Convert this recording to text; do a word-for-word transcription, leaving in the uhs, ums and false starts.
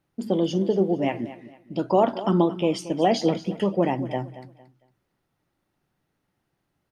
de la Junta de Govern, d'acord amb el que estableix l'article quaranta.